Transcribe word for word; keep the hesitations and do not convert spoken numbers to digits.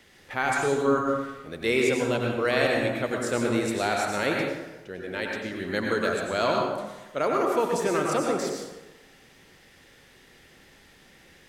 Passover and the days of unleavened bread, and we covered some of these last night during the night to be remembered as well. But I want to focus in on something